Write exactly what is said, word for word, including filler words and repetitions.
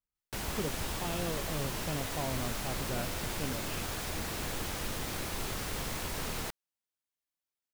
Put a pile of fennel pollen on top of that to finish.